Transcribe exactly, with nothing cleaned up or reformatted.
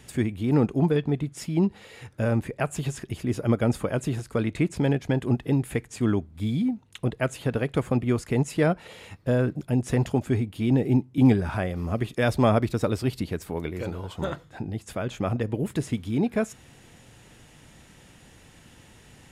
für Hygiene- und Umweltmedizin, ähm, für ärztliches, ich lese einmal ganz vor, ärztliches Qualitätsmanagement und Infektiologie und ärztlicher Direktor von Bioscientia, äh, ein Zentrum für Hygiene in Ingelheim. Hab ich, erstmal habe ich das alles richtig jetzt vorgelesen. Genau. Schon mal nichts falsch machen. Der Beruf des Hygienikers